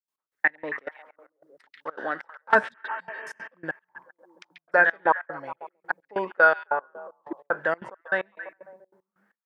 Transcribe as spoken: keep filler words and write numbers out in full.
trying to make it what it once. I, no, that's not for me. I think uh, people have done something